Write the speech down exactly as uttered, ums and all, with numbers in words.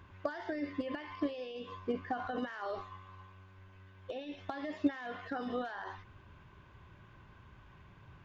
Once we've evacuated the Cockermouth, it follows now Coomera.